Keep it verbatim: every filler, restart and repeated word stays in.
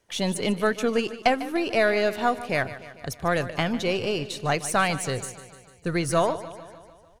in virtually every area of healthcare as part of M J H Life Sciences. The result?